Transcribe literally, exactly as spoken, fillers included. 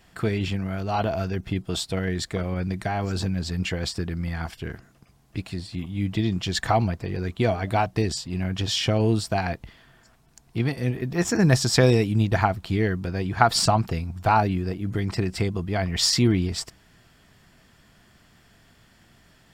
equation where a lot of other people's stories go, and the guy wasn't as interested in me after, because you, you didn't just come like that. You're like, yo, I got this, you know. It just shows that even it isn't necessarily that you need to have gear, but that you have something, value that you bring to the table beyond. You're serious.